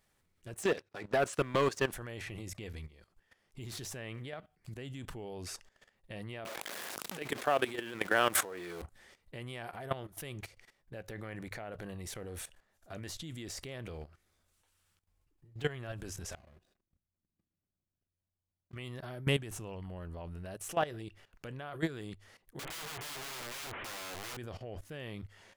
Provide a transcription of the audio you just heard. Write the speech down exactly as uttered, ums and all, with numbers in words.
That's it. Like, that's the most information he's giving you. He's just saying, yep, they do pools, and yep, they could probably get it in the ground for you. And yeah, I don't think that they're going to be caught up in any sort of uh, mischievous scandal during non-business hours. I mean, uh, maybe it's a little more involved than that, slightly, but not really. Maybe the whole thing,